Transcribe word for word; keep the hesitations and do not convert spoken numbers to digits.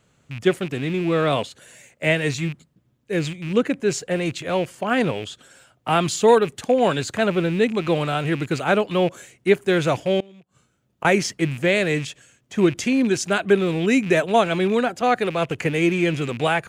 different than anywhere else. And as you as you look at this N H L finals, I'm sort of torn. It's kind of an enigma going on here because I don't know if there's a home ice advantage to a team that's not been in the league that long. I mean, we're not talking about the Canadians or the Blackhawks